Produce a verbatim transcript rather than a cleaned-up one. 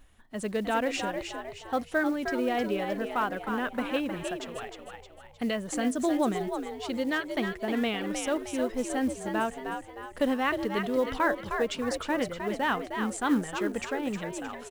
as a good daughter should, held firmly to the idea that her father could not behave in such a way. And as a sensible woman, she did not think that a man with so few of his senses about him could have acted the dual part with which he was credited without, in some measure, betraying himself.